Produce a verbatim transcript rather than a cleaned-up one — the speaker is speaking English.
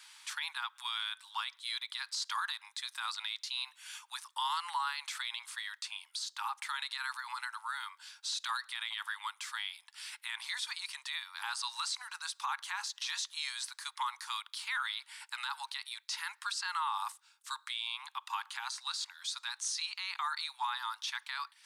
TrainedUp would like you to get started in two thousand eighteen with online training for your team. Stop trying to get everyone in a room. Start getting everyone trained. And here's what you can do. As a listener to this podcast, just use the coupon code CARRY, and that will get you ten percent off for being a podcast listener. So that's C A R E Y on checkout,